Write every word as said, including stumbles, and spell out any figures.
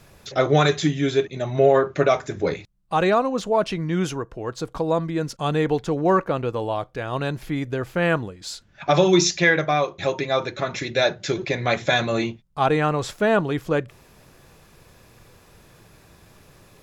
I wanted to use it in a more productive way. Ariano was watching news reports of Colombians unable to work under the lockdown and feed their families. I've always cared about helping out the country that took in my family. Ariano's family fled